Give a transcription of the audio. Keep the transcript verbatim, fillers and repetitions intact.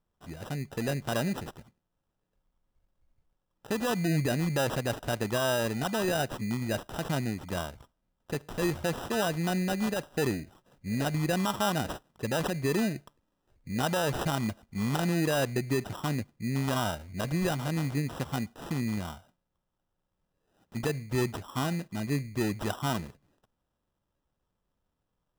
یا اصلا کلن ترانه کردم. کجا بودنی باشد از کردگر، نباید نیز از پس آموزگر. قصه خسته از من نگیرد فرو، نبیره مخواند که باشد درو. نباشم من او را به دجهان نیار، نگیرم همین زین سخن نیار. دیگه دجهان مگه دجهان